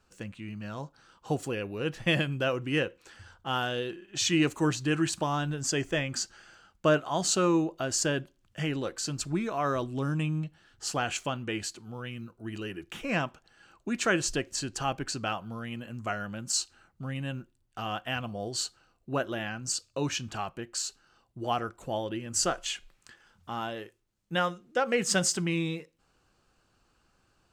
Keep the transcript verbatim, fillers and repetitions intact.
thank you email. Hopefully I would, and that would be it. Uh, she, of course, did respond and say thanks, but also uh, said, hey, look, since we are a learning slash fun-based marine-related camp, we try to stick to topics about marine environments, marine and, uh, animals, wetlands, ocean topics, water quality, and such. Uh, now, that made sense to me.